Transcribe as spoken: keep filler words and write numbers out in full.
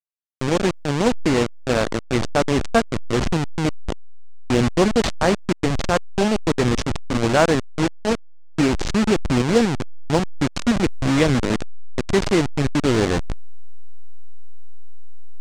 no reconoce esa, ese estado estático, es un flujo. Y entonces hay que pensar cómo podemos estimular el flujo que sigue fluyendo, no que sigue fluyendo. Ese es el sentido de